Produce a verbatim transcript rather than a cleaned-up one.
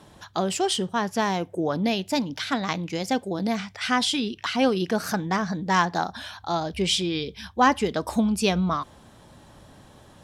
呃，说实话，在国内，在你看来，你觉得在国内它是还有一个很大很大的呃，就是挖掘的空间吗？